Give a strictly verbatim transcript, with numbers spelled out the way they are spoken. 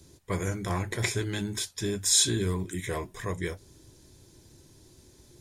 Byddem dda gallu mynd dydd Sul i gael profiad.